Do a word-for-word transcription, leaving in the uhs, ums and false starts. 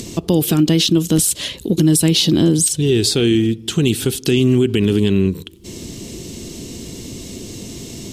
or foundation of this organisation is? Yeah, so twenty fifteen, we'd been living in